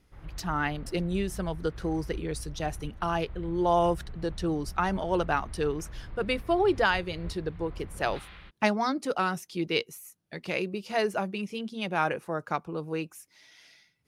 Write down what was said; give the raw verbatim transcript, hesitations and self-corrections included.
time and use some of the tools that you're suggesting. I loved the tools. I'm all about tools. But before we dive into the book itself, I want to ask you this, okay? Because I've been thinking about it for a couple of weeks.